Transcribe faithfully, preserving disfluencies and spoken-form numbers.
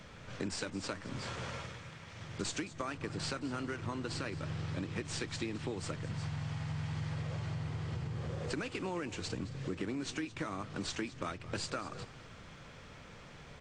in seven seconds. The street bike is a seven hundred Honda Sabre, and it hits sixty in four seconds. To make it more interesting, we're giving the street car and street bike a start.